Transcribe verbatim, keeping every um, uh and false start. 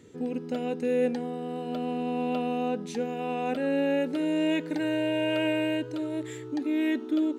Purtate naggiare decrete, che tu